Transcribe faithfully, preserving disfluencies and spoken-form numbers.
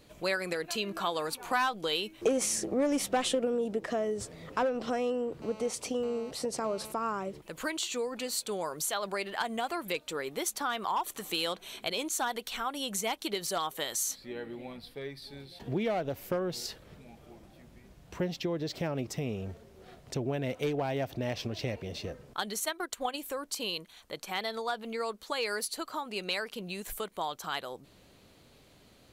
wearing their team colors proudly. It's really special to me because I've been playing with this team since I was five. The Prince George's Storm celebrated another victory, this time off the field and inside the county executive's office. See everyone's faces. We are the first Prince George's County team to win an A Y F national championship. On December twenty thirteen, the ten and eleven year old players took home the American Youth Football title.